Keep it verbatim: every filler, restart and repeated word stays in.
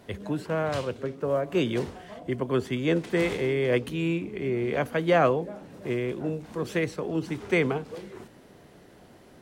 excusa respecto a aquello y por consiguiente eh, aquí eh, ha fallado eh, un proceso, un sistema